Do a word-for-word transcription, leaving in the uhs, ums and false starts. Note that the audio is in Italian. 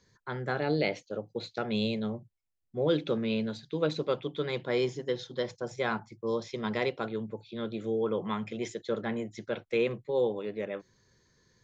Andare all'estero costa meno, molto meno. Se tu vai soprattutto nei paesi del sud-est asiatico, sì, magari paghi un pochino di volo, ma anche lì se ti organizzi per tempo, voglio dire